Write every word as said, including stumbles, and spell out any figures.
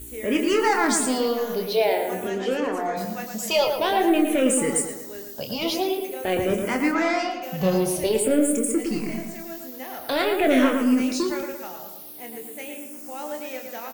But if you've ever seen The Gem in January, the sale not as new faces, but usually by mid-February, those faces disappear. I'm gonna help you keep